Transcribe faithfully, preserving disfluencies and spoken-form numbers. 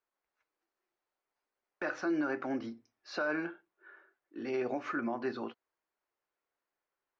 Personne ne répondit, seuls les ronflements des autres.